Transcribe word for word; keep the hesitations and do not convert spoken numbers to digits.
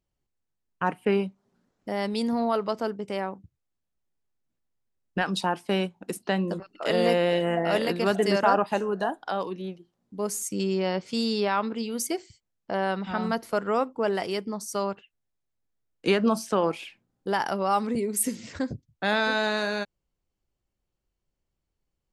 عارفاه. آه مين هو البطل بتاعه؟ لا مش عارفاه، طب استني. اقول لك آه اقول لك الواد اللي شعره اختيارات. حلو ده، اه قوليلي. بصي، آه، في عمرو يوسف، آه اه محمد فراج، ولا اياد نصار؟ اياد نصار. لا، هو عمرو يوسف. آه